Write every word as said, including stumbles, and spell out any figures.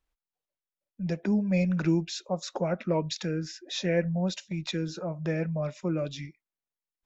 The two main groups of squat lobsters share most features of their morphology.